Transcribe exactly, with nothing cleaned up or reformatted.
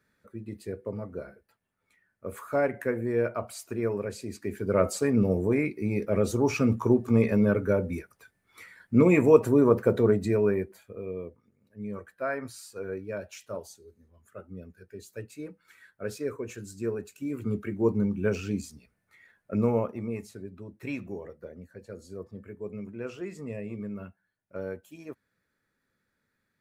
как видите, помогают. В Харькове обстрел Российской Федерации новый, и разрушен крупный энергообъект. Ну и вот вывод, который делает Нью-Йорк Таймс. Я читал сегодня вам фрагмент этой статьи. Россия хочет сделать Киев непригодным для жизни. Но имеется в виду три города. Они хотят сделать непригодным для жизни, а именно Киев,